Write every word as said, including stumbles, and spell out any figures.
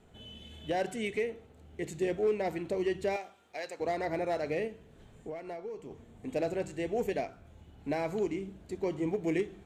jaartii kee itti deebi'uun naaf hin ta'u jecha ayata quraanaa kanarraa dhagaye waan naa gootu intala tanatti deebi'uu fedha naa fuudhi xiqqoo wajjin bubbuli